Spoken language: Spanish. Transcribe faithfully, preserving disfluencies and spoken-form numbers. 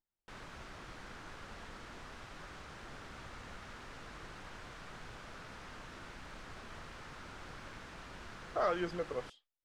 A diez metros.